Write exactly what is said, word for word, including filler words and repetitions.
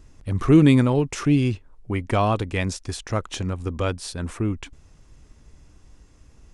In pruning an old tree, we guard against destruction of the buds and fruit.